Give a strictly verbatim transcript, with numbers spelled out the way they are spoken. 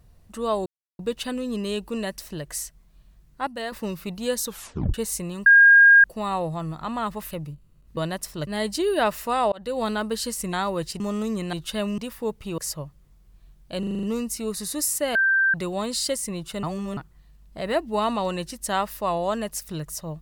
do a obetwa no nyina egu Netflix. Abɛɛfo mfidie so twesini ko a wo ho no ama afofa bi do Netflix. Nigeria fo a wode won abehye sina awachi mo no nyina twam difo P so. Enu nti osusu se de won hye sinitwa na wo ebe bo ama won achitaafo a wo Netflix ho.